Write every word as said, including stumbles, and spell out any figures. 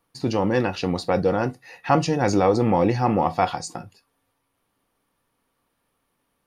تو جامعه نقش مثبت دارند، همچنین از لحاظ مالی هم موفق هستند.